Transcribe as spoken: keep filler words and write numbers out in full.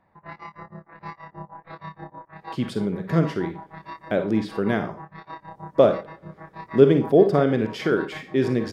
Keeps him in the country, at least for now. But living full-time in a church isn't exactly